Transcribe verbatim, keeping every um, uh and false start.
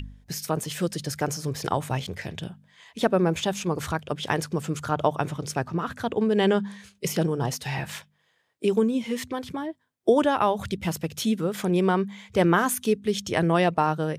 bis zwanzig vierzig das Ganze so ein bisschen aufweichen könnte. Ich habe bei meinem Chef schon mal gefragt, ob ich eins Komma fünf Grad auch einfach in zwei Komma acht Grad umbenenne. Ist ja nur nice to have. Ironie hilft manchmal. Oder auch die Perspektive von jemandem, der maßgeblich die erneuerbare